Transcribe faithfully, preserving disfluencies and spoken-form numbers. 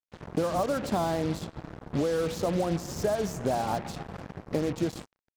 There are other times where someone says that, and it just